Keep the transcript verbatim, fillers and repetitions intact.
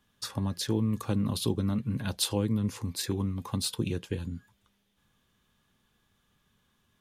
Formationen können aus sogenannten erzeugenden Funktionen konstruiert werden.